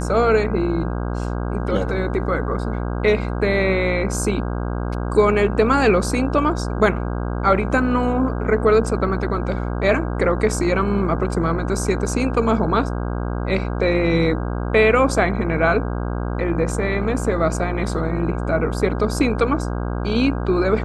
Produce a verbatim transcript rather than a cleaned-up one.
profesores y, y todo claro. este tipo de cosas. Este, sí, con el tema de los síntomas, bueno, ahorita no recuerdo exactamente cuántos eran, creo que sí eran aproximadamente siete síntomas o más, este, pero, o sea, en general, el D C M se basa en eso, en listar ciertos síntomas y tú debes